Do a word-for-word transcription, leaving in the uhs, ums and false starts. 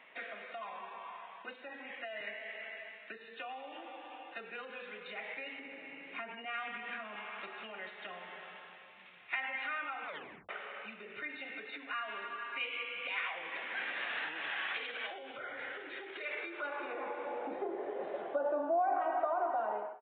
From Psalms, which simply says, the stone the builders rejected has now become the cornerstone. At the time I was, you've been preaching for two hours, sit down. It is over. You can't keep up here. But the more I thought about it,